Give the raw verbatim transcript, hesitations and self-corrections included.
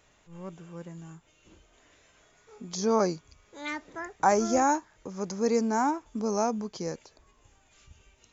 джой а я водворена была букет